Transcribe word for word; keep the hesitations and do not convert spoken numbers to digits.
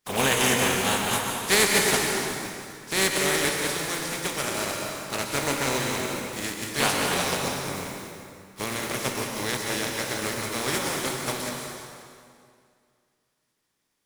¿Cómo le digo? Sí, sí, sí, pero es, es un buen sitio para, para hacer bloqueo yo. Y, y estoy asociado con, con una empresa portuguesa ya que hace bloqueo yo. Entonces estamos